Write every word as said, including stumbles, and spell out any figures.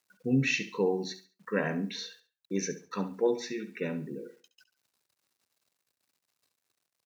whom she calls Gramps, is a compulsive gambler.